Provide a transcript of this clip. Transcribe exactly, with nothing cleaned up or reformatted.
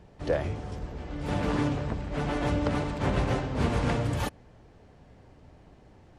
day.